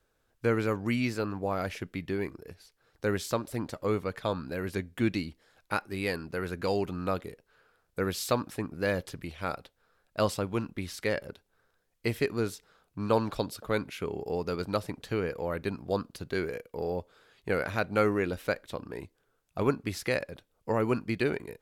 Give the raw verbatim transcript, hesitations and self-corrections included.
There is a reason why I should be doing this. There is something to overcome. There is a goodie at the end. There is a golden nugget. There is something there to be had. Else I wouldn't be scared. If it was non-consequential, or there was nothing to it, or I didn't want to do it, or, you know, it had no real effect on me, I wouldn't be scared, or I wouldn't be doing it.